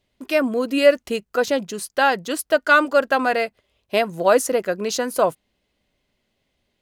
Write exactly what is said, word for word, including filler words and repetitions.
सामकें मुदयेर थीक कशें ज्युस्ता ज्युस्त काम करता मरे हें व्हॉयस रॅकग्निशन सॉफ्ट